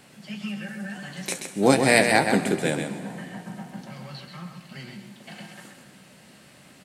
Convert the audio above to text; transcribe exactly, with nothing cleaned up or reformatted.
What had happened to them?